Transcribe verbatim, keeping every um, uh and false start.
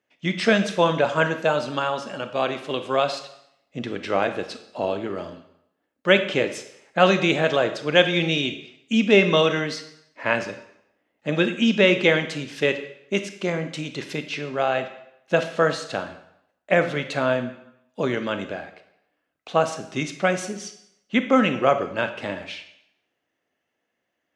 You transformed one hundred thousand miles and a body full of rust into a drive that's all your own. Brake kits, L E D headlights, whatever you need, eBay Motors has it. And with eBay Guaranteed Fit, it's guaranteed to fit your ride the first time, every time, or your money back. Plus, at these prices, you're burning rubber, not cash.